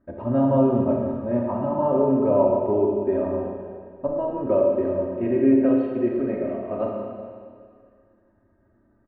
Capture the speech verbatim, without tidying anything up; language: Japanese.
パナマ運河ですね。パナマ運河を通って、あの、パナマ運河ってあの、エレベーター式で船が上がっ